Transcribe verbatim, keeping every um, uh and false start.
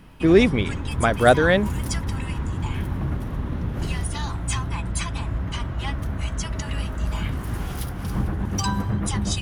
Believe me, my brethren,